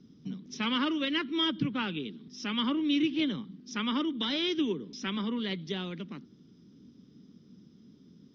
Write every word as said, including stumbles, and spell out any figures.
සමහරු වෙනත් මාත්‍රකා ගේනවා. සමහරු මිරිකෙනවා. සමහරු බයේ දුවනවා. සමහරු ලැජ්ජාවටපත්.